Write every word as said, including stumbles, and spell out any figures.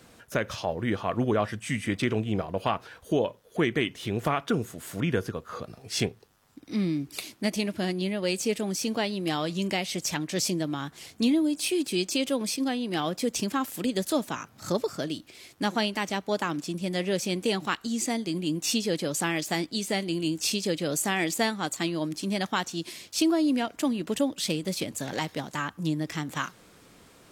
在考虑哈，如果要是拒绝接种疫苗的话，或会被停发政府福利的这个可能性。嗯，那听众朋友，您认为接种新冠疫苗应该是强制性的吗？您认为拒绝接种新冠疫苗就停发福利的做法合不合理？那欢迎大家拨打我们今天的热线电话一三零零七九九三二三一三零零七九九三二三哈，参与我们今天的话题：新冠疫苗重与不重，谁的选择？来表达您的看法。